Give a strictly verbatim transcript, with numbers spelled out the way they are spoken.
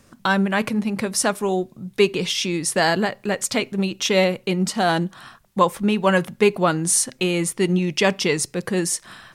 I mean, I can think of several big issues there. Let, let's take them each year in turn. Well, for me, one of the big ones is the new judges, because